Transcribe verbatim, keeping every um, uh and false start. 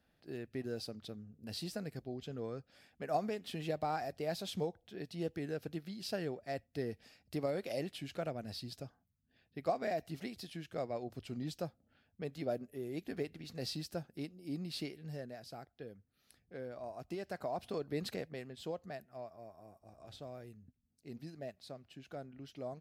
øh, billeder, som, som nazisterne kan bruge til noget. Men omvendt synes jeg bare, at det er så smukt, de her billeder, for det viser jo, at øh, det var jo ikke alle tyskere, der var nazister. Det kan godt være, at de fleste tyskere var opportunister, men de var øh, ikke nødvendigvis nazister inde, inde i sjælen, havde jeg nær sagt. Øh, og, og det, at der kan opstå et venskab mellem en sort mand og, og, og, og så en, en hvid mand, som tyskeren Lus Long